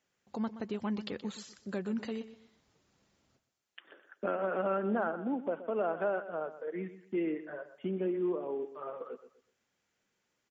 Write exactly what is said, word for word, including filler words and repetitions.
حکومت په دې غونډه کې اوس ګډون کوي؟ نه، موږ په خپل هغه دریځ کې ټینګ یو او